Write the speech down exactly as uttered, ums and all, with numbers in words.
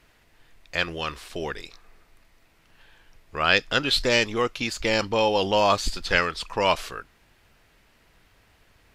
and one forty. Right? Understand Yorkis Gamboa lost to Terence Crawford.